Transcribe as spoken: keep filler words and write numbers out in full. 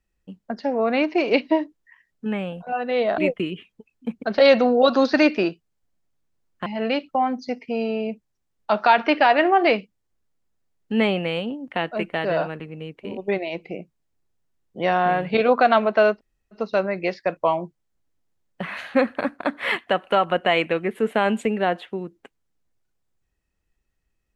अच्छा वो नहीं थी। नहीं, अरे यार। ली थी। अच्छा ये दू, वो दूसरी थी। पहली कौन सी थी? अ, कार्तिक आर्यन वाली? नहीं नहीं, कार्तिक अच्छा, आर्यन वाली भी नहीं थी। वो भी नहीं थी। यार नहीं। हीरो का नाम बता दो तो शायद मैं गेस कर पाऊं। तब तो आप बता ही दोगे, सुशांत सिंह राजपूत।